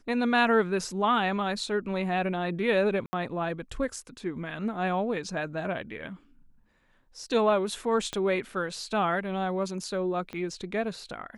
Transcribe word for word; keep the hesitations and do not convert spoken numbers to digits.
In the matter of this lime, I certainly had an idea that it might lie betwixt the two men. I always had that idea. Still, I was forced to wait for a start, and I wasn't so lucky as to get a start.